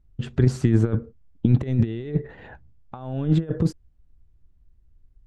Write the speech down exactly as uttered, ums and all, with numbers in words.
A gente precisa entender aonde é